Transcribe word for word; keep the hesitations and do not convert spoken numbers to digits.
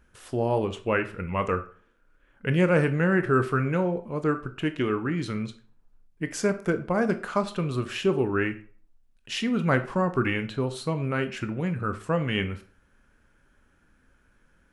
flawless wife and mother, and yet I had married her for no other particular reasons, except that by the customs of chivalry, she was my property until some knight should win her from me in the